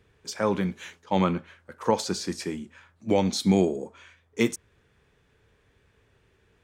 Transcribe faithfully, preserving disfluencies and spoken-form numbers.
It's held in common across the city once more. It's